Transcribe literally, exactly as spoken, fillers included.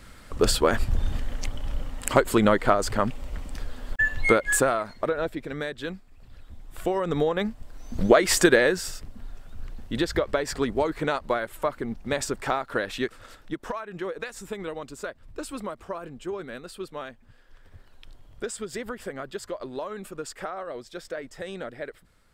This way. Hopefully no cars come. But uh, I don't know if you can imagine, four in the morning, wasted as, you just got basically woken up by a fucking massive car crash. You, your pride and joy, that's the thing that I want to say. This was my pride and joy, man. This was my, this was everything. I just got a loan for this car. I was just eighteen. I'd had it